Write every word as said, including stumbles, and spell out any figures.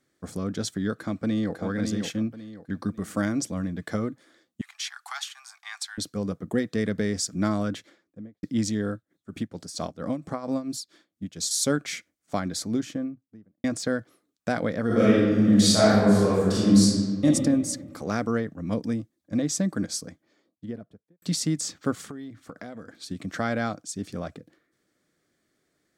Overflow just for your company or company organization, or company or your group of friends learning to code. You can share questions and answers, build up a great database of knowledge that makes it easier for people to solve their own problems. You just search, find a solution, leave an answer. That way everybody in your Stack Overflow for Teams instance can collaborate remotely and asynchronously. You get up to fifty seats for free forever, so you can try it out, see if you like it.